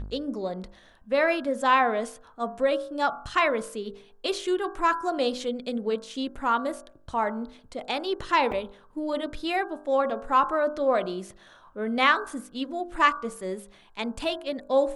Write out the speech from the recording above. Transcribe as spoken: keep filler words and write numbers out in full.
England, very desirous of breaking up piracy, issued a proclamation in which she promised pardon to any pirate who would appear before the proper authorities, renounce his evil practices, and take an oath